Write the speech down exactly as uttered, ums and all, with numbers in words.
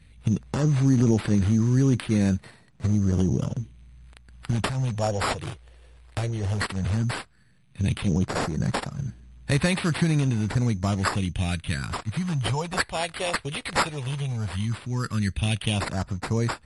in every little thing. He really can, and he really will. From the Townley Bible Study, I'm your host, Lynn Hibbs, and I can't wait to see you next time. Hey, thanks for tuning into the ten-Week Bible Study Podcast. If you've enjoyed this podcast, would you consider leaving a review for it on your podcast app of choice?